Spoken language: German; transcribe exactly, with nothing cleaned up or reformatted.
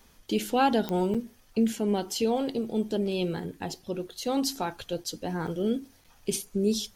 Die Forderung, Information im Unternehmen als Produktionsfaktor zu behandeln, ist nicht